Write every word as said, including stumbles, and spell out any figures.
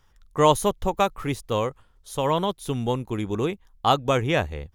ক্ৰছত থকা খ্ৰীষ্টৰ চৰণত চুম্বন কৰিবলৈ আগবাঢ়ি আহে।